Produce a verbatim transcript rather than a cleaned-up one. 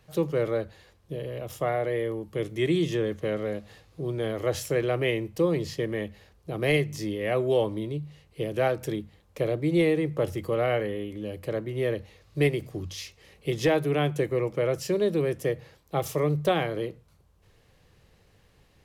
per, eh, a fare, per dirigere per un rastrellamento insieme a mezzi e a uomini e ad altri carabinieri, in particolare il carabiniere Menicucci. E già durante quell'operazione dovette affrontare